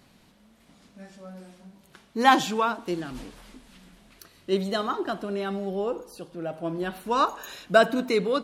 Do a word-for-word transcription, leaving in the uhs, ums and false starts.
La joie de l'amour. La joie de l'amour. Évidemment, quand on est amoureux, surtout la première fois, bah, tout est beau,